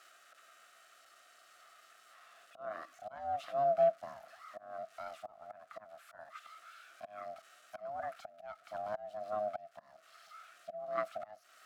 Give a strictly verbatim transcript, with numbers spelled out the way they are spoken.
Alright, so there's Home Depot. Uh, that's what we're going to cover first. And in order to get to Lowe's and Home Depot, you will have to go